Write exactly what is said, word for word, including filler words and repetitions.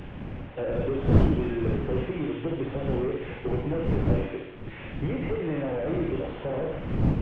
بالفصول الصيفيه الجد الثانوي وبتنزل صيفي. مين هن نوعيه الاشخاص